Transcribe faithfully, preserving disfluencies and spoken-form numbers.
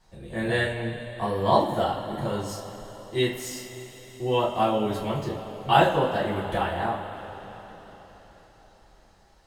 And then I love that because it's what I always wanted. I thought that it would die out.